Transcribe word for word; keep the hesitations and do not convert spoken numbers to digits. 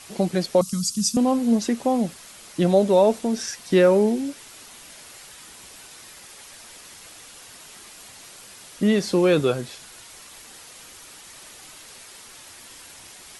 com o principal que eu esqueci o nome, não sei como. Irmão do Alphonse, que é o. Isso, o Edward.